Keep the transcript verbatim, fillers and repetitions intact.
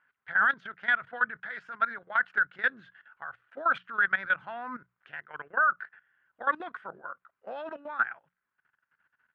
Parents who can't afford to pay somebody to watch their kids are forced to remain at home, can't go to work, or look for work, all the while.